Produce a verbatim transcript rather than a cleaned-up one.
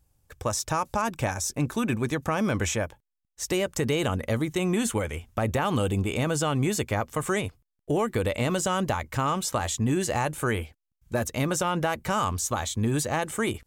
plus top podcasts included with your Prime membership. Stay up to date on everything newsworthy by downloading the Amazon Music app for free or go to amazon.com slash news ad free. That's amazon.com slash news ad free